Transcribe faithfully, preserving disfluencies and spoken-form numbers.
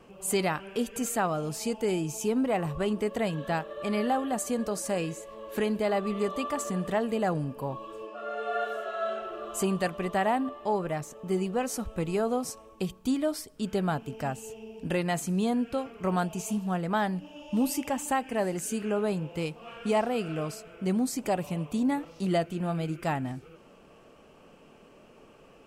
Será este sábado siete de diciembre a las veinte treinta en el aula ciento seis, frente a la Biblioteca Central de la UNCO. Se interpretarán obras de diversos periodos, estilos y temáticas: Renacimiento, romanticismo alemán, música sacra del siglo veinte y arreglos de música argentina y latinoamericana.